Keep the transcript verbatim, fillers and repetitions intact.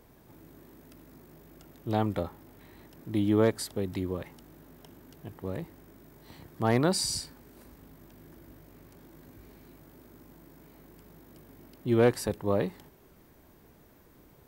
lambda dux by dy at y minus ux at y